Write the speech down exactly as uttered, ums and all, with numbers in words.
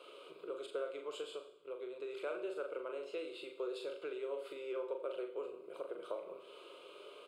Lo que espero aquí, pues eso, lo que bien te dije antes, la permanencia, y si puede ser playoff y o Copa del Rey, pues mejor que mejor, ¿no?